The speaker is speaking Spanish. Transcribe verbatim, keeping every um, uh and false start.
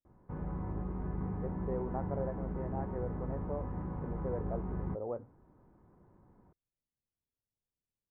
Este, una carrera que no tiene nada que ver con eso, tengo que ver cálculo, pero bueno.